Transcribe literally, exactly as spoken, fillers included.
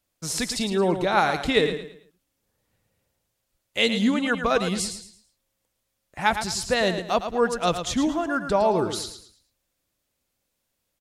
as a sixteen-year-old guy, a kid, and you and your buddies have to spend upwards of two hundred dollars